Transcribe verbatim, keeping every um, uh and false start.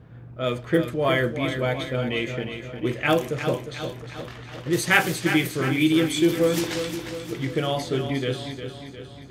of Cryptwire Beeswax Foundation without the hooks. And this happens to be for medium super, but you can also do this